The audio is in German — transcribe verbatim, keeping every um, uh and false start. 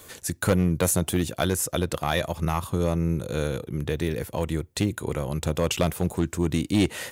Sie können das natürlich alles, alle drei auch nachhören äh, in der D L F Audiothek oder unter deutschlandfunkkultur punkt de.